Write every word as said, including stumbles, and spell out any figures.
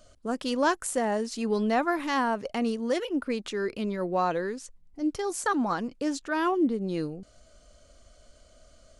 Lucky Luck says you will never have any living creature in your waters until someone is drowned in you.